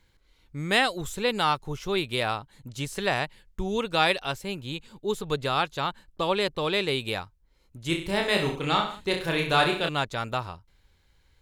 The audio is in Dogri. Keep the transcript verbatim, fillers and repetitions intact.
में उसलै नाखुश होई गेआ जिसलै टूर गाइड असें गी उस बजार चा तौले-तौले लेई गेआ जित्थै में रुकना ते खरीदारी करना चांह्‌दा हा।